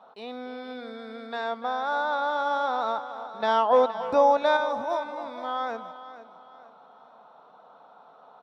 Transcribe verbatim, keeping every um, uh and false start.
إنما نعد لهم عد